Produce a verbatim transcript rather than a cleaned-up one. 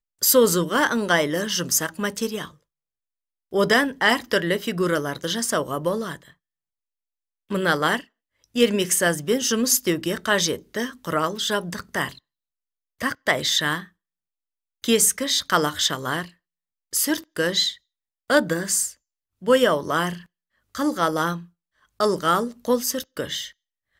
Созуға ыңғайлы жұмсақ материал. Одан әр түрлі фигураларды жасауға болады. Мыналар ермексазбен жұмыс істеуге қажетті құрал жабдықтар. Тақтайша, кескіш қалақшалар, сүрткіш, ыдыс, бояулар, қылғалам, ылғал қол сүрткіш.